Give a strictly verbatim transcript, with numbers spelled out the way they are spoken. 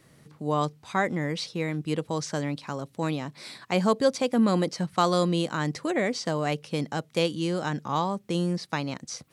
Wealth Partners here in beautiful Southern California. I hope you'll take a moment to follow me on Twitter so I can update you on all things finance.